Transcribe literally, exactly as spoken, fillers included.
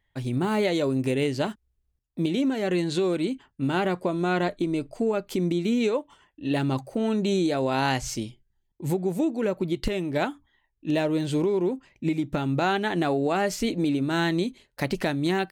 himaya ya Uingereza. Milima ya Rwenzori mara kwa mara imekuwa kimbilio la makundi ya waasi. Vuguvugu la kujitenga la Rwenzururu lilipambana na uasi milimani katika miaka